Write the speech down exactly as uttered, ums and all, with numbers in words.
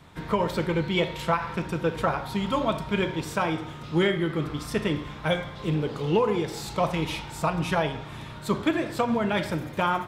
of course, are going to be attracted to the trap, so you don't want to put it beside where you're going to be sitting out in the glorious Scottish sunshine. So put it somewhere nice and damp